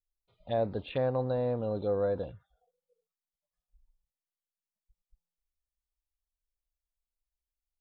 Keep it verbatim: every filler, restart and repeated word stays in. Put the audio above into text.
add the channel name, and it'll go right in.